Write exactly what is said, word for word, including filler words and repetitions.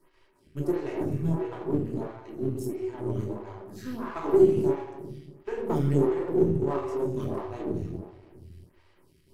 มันจะแหลมมากกว่ารุ่นครับไอ้รุ่นสี่ห้าร้อยครับเอารุ่นครับเรื่องความเร็วไม่ต้องพูดเพราะว่าเราสามารถได้อยู่แล้ว